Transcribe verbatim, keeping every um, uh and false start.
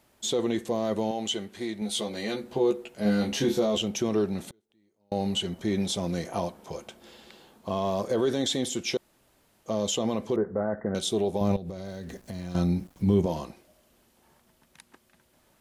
seventy-five ohms impedance on the input and two thousand two hundred fifty ohms impedance on the output. Uh, everything seems to check, uh, so I'm going to put it back in its little vinyl bag and move on.